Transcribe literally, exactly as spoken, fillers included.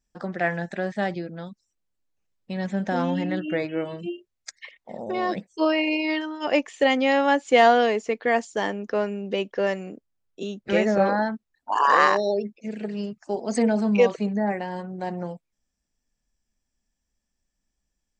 a comprar nuestro desayuno y nos sentábamos en el break room. Sí, me Ay, acuerdo. Extraño demasiado ese croissant con bacon y queso. ¿verdad? ¡Ah! Ay, qué rico. O sea, no son Qué muffin de arándano.